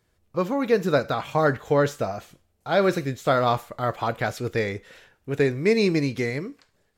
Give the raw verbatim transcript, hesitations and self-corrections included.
Before we get into that, that hardcore stuff, I always like to start off our podcast with a with a mini mini game.